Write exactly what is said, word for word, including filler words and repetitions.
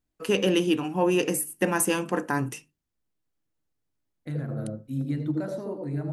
Que elegir un hobby es demasiado importante. Es verdad. Y en tu caso, digamos,